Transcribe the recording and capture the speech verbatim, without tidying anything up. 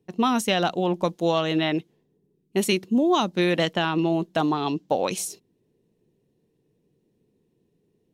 että mä oon siellä ulkopuolinen ja sit mua pyydetään muuttamaan pois.